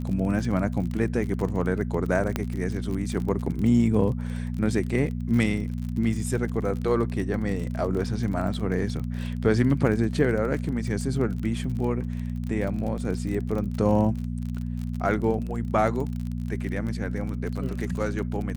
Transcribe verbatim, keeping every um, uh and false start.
como una semana completa de que por favor le recordara que quería hacer su vicio por conmigo, no sé qué. Me, me hiciste recordar todo lo que ella me habló esa semana sobre eso. Pero sí me parece chévere. Ahora que me hiciste sobre el vision board, digamos así de pronto algo muy vago, te quería mencionar, digamos, de pronto qué cosas yo puedo meter